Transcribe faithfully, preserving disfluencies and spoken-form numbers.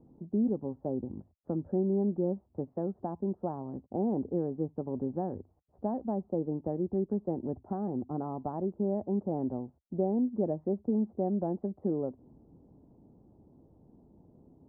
Beatable savings, from premium gifts to show-stopping flowers and irresistible desserts. Start by saving thirty-three percent with Prime on all body care and candles. Then get a fifteen stem bunch of tulips